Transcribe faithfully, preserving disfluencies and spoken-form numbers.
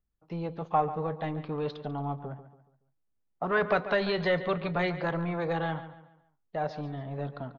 है तो फालतू का टाइम क्यों वेस्ट करना वहां पे। और भाई पता ही है जयपुर की भाई गर्मी वगैरह क्या सीन है इधर का।